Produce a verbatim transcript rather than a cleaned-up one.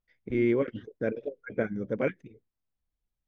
Y bueno, estaré contactando, ¿te parece?